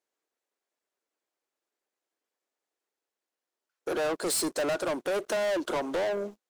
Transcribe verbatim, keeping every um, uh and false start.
Creo que sí está la trompeta, el trombón.